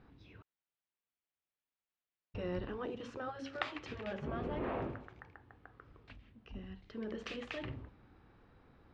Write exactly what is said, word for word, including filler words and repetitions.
Good. I want you to smell this for me. Tell me what it smells like. Good. Tell me what this tastes like.